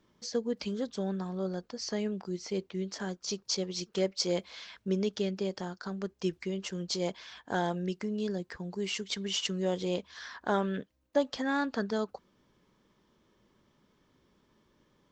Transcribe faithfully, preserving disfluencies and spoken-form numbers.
Sagu Tingja Zong Nanglo La Ta Sayum Guise Dun Cha Jik Chebji Gebje Mini Gende Da Kangbo Dip Gyun Chungje Migungi La Kyonggu Shuk Chimbu Chungyo Re um Da Kenan Tanda